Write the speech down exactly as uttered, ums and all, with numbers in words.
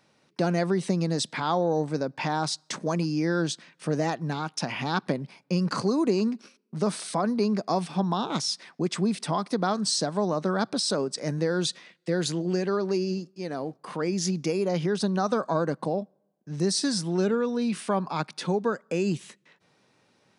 done everything in his power over the past twenty years for that not to happen, including the funding of Hamas, which we've talked about in several other episodes. And there's there's literally, you know, crazy data. Here's another article. This is literally from October eighth.